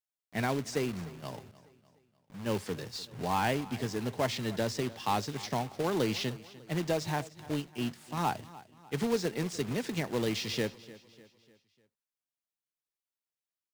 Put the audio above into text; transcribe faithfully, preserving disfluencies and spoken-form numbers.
And I would say no. No for this. Why? Because in the question it does say positive strong correlation, and it does have zero point eight five. If it was an insignificant relationship,